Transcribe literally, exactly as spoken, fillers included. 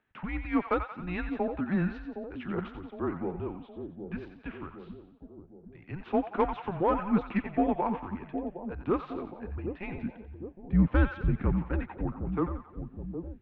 Between the offense and the insult there is, as your experts very well knows, this difference. The insult comes from one who is capable of offering it, and does so, and maintains it. The offense may come from any quarter without it.